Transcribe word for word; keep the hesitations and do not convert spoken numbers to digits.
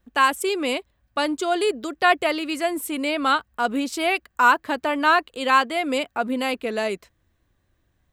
सतासी मे पंचोली दूटा टेलीविजन सिनेमा अभिषेक आ खतरनाक इरादे मे अभिनय कयलथि।